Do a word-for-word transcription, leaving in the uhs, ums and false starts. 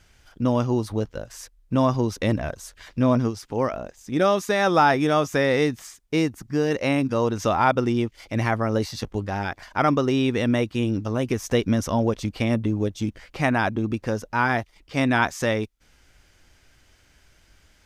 knowing who's with us, knowing who's in us, knowing who's for us. You know what I'm saying? Like, you know what I'm saying? It's it's good and golden. So I believe in having a relationship with God. I don't believe in making blanket statements on what you can do, what you cannot do, because I cannot say,